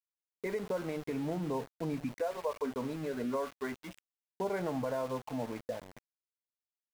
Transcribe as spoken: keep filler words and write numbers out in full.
Eventualmente el mundo, unificado bajo el dominio de Lord British, fue renombrado como Britania.